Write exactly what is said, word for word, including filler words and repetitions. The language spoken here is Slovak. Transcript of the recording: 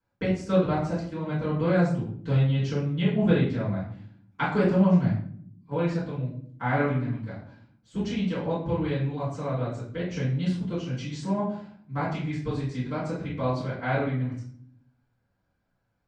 päťstodvadsať kilometrov dojazdu. To je niečo neuveriteľné. Ako je to možné? Hovorí sa tomu aerodynamika. Súčiniteľ odporu je nula celá dvadsaťpäť, čo je neskutočné číslo. Máte k dispozícii dvadsaťtri palcové aerodynamické.